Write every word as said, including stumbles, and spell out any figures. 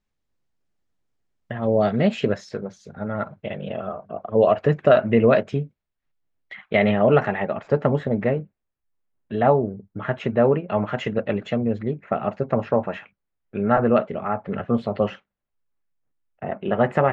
هو ماشي، بس بس انا يعني آه، هو ارتيتا دلوقتي، يعني هقول لك على حاجه. ارتيتا الموسم الجاي لو ما خدش الدوري او ما خدش الشامبيونز ليج، فارتيتا مشروعه فشل. لان انا دلوقتي لو قعدت من ألفين وتسعتاشر آه، لغايه سبع